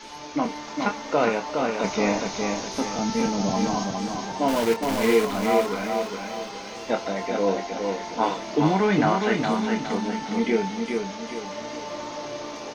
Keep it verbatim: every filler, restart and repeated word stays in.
まあ、サッカーやっただけ、サッカーっていうのはまあまあまあまあ別にええかなぐらいやったんやけど、あ、おもろいな、最近見るように見るように見るように。